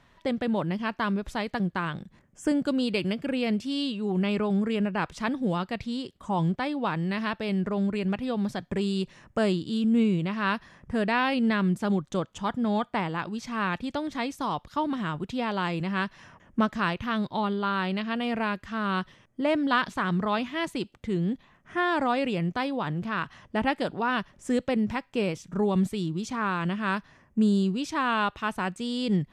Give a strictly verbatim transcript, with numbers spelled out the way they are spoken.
เต็มไปหมดนะคะตามเว็บไซต์ต่างๆซึ่งก็มีเด็กนักเรียนที่อยู่ในโรงเรียนระดับชั้นหัวกะทิของไต้หวันนะคะเป็นโรงเรียนมัธยมสตรีเป่ยอีหนื่นะคะเธอได้นำสมุดจดช็อตโน้ตแต่ละวิชาที่ต้องใช้สอบเข้ามหาวิทยาลัยนะคะมาขายทางออนไลน์นะคะในราคาเล่มละสามร้อยห้าสิบถึงห้าร้อยเหรียญไต้หวันค่ะและถ้าเกิดว่าซื้อเป็นแพ็คเกจรวมสี่วิชานะคะมีวิชาภาษาจีน